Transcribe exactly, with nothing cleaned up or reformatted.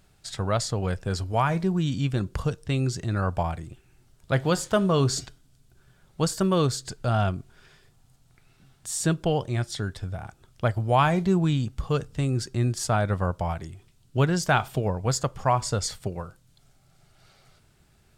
to wrestle with is, why do we even put things in our body? Like, what's the most, what's the most um, simple answer to that? Like, why do we put things inside of our body? What is that for? What's the process for?